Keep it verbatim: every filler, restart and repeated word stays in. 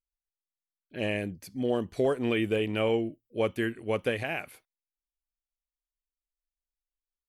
And more importantly, they know what they're what they have.